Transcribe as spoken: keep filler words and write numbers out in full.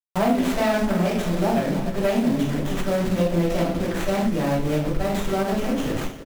I understand from Rachel Leonard that the Raymond Church is going to make an attempt to extend the idea of eventual churches.